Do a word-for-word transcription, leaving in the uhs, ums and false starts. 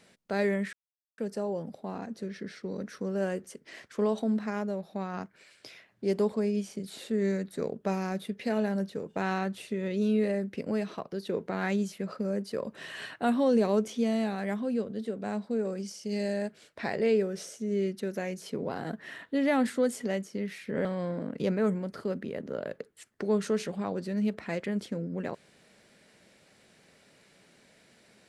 白人社社交文化，就是说除了除了轰趴的话，也都会一起去酒吧，去漂亮的酒吧，去音乐品味好的酒吧，一起喝酒，然后聊天呀，然后有的酒吧会有一些排类游戏，就在一起玩。就这样说起来，其实嗯也没有什么特别的。不过说实话，我觉得那些牌真挺无聊。